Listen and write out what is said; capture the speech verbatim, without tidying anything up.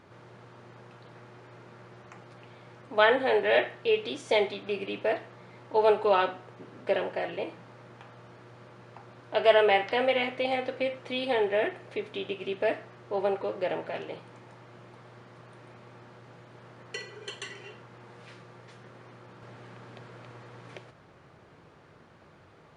एक सौ अस्सी सेंटीग्रेड डिग्री पर ओवन को आप गर्म कर लें। अगर अमेरिका में रहते हैं तो फिर तीन सौ पचास डिग्री पर ओवन को गर्म कर लें।